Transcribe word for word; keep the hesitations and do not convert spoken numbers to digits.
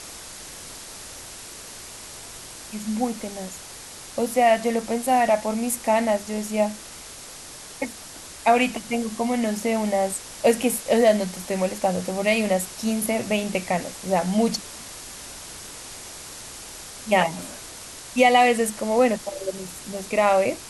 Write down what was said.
Es muy tenaz. O sea, yo lo pensaba, era por mis canas. Yo decía, "Pues, ahorita tengo como, no sé, unas, es que, o sea, no te estoy molestando, tengo por ahí unas quince veinte canas, o sea, muchas. Ya. Y a la vez es como, bueno, para no es no es grave,